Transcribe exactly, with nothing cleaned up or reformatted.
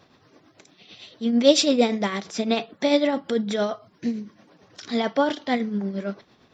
Invece di andarsene, Pedro appoggiò la porta al muro